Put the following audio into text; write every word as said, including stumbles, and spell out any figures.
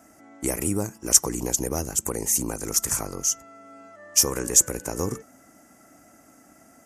y arriba las colinas nevadas por encima de los tejados. Sobre el despertador,